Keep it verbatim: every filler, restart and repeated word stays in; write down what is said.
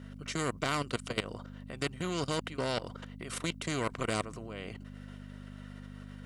but you are bound to fail, and then who will help you all if we too are put out of the way?